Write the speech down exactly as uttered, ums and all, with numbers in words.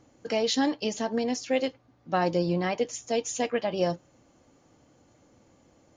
Education is administered by the United States Secretary of